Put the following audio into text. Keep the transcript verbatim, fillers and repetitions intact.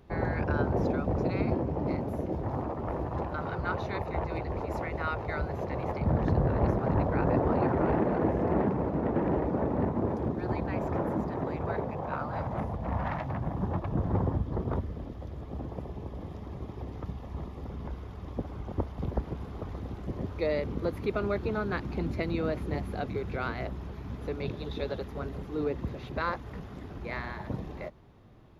Um, stroke today. It's, um, I'm not sure if you're doing a piece right now, if you're on the steady state motion, but I just wanted to grab it while you're drawing this. Really nice, consistent blade work, good balance. Good. Let's keep on working on that continuousness of your drive. So making sure that it's one fluid pushback. Yeah, good.